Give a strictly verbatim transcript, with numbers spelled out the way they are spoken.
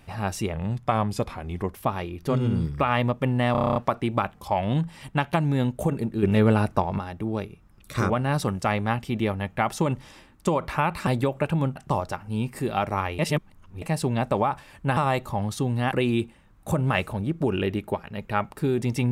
หาเสียงตามสถานีรถไฟจนกลายมาเป็นแนวปฏิบัติของนักการเมืองคนอื่นๆในเวลาต่อมาด้วยถือว่าน่าสนใจมากทีเดียวนะครับส่วนโจทย์ท้าทายยกรัฐมนตรีต่อจากนี้คืออะไรไม่แค่ซุงะแต่ว่านายของซุงะรีคนใหม่ของญี่ปุ่นเลยดีกว่านะครับคือจริงๆ